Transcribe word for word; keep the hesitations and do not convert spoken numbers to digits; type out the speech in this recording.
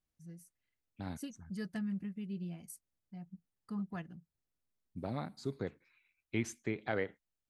Entonces, Ah, sí, yo también preferiría eso. O sea, concuerdo. va, va, súper. Este, a ver.